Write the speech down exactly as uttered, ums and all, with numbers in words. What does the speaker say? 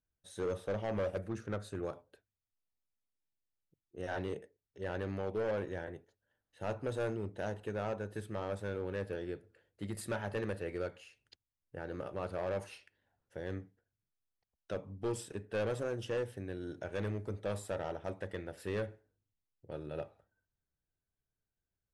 بس الصراحة ما بحبوش في نفس الوقت. يعني يعني الموضوع يعني ساعات مثلا وانت قاعد كده قاعدة تسمع مثلا أغنية تعجبك، تيجي تسمعها تاني ما تعجبكش. يعني ما, ما تعرفش. فاهم؟ طب بص، انت مثلا شايف ان الأغاني ممكن تأثر على حالتك النفسية ولا لأ؟